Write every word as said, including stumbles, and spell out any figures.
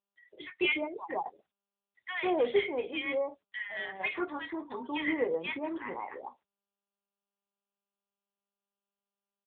编选，对，这是一些呃不同不同中医的人编出来的。